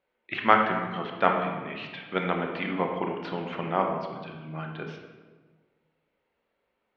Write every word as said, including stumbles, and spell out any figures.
Ich mag den Begriff Dumping nicht, wenn damit die Überproduktion von Nahrungsmitteln gemeint ist.